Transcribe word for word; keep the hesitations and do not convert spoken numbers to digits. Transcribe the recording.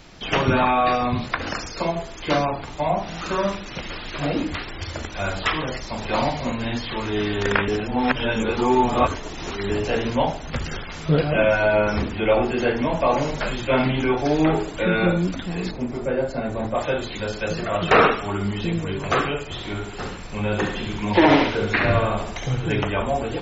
Sur la cent quarante, oui. euh, sur la cent quarante, on est sur les aliments, les aliments. Ouais. Euh, de la route des aliments, pardon, plus vingt mille euros. Euh, est-ce qu'on ne peut pas dire que c'est un exemple parfait de ce qui va se passer par la suite pour le musée, pour les construire, puisque on a des petites augmentations comme ça régulièrement, on va dire.